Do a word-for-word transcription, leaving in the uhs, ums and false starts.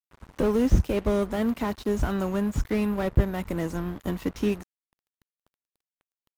The loose cable then catches on the windscreen wiper mechanism and fatigues